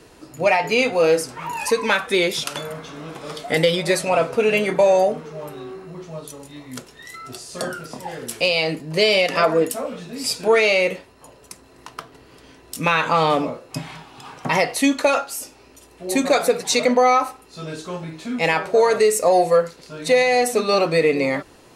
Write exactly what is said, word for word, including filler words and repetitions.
What I did was took my fish, and then you just want to put it in your bowl. And then I would spread my um I had two cups two cups of the chicken broth, and I pour this over just a little bit in there.